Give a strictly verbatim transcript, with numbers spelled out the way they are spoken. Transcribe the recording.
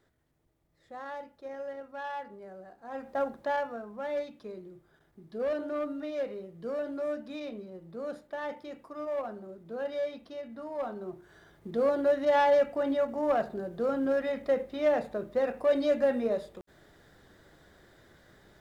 Šarkele varnele, ar tauktava vaikelių, du numirė, du nuginė, du statė kronų, du reikė duonų, du nuveja kunigosną, du nurita piesto per kunigą miestų.